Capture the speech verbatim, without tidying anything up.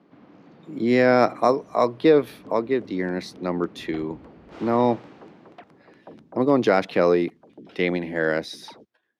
Yeah, I'll I'll give I'll give Dearness number two. No, I'm going Josh Kelly, Damien Harris.